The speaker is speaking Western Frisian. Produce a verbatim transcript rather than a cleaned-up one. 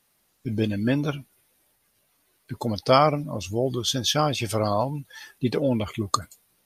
It binne minder de kommentaren as wol de sensaasjeferhalen dy't de oandacht lûke.